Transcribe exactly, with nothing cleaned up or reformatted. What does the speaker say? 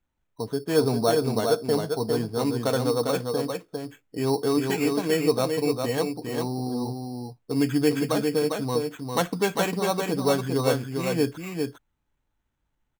Com certeza, um baita, um baita tempo, por dois anos o cara joga bastante. Eu, eu cheguei também a jogar por um tempo, eu, eu me diverti bastante, mano. Mas tu prefere jogar do que? Tu gosta de jogar de Tibia?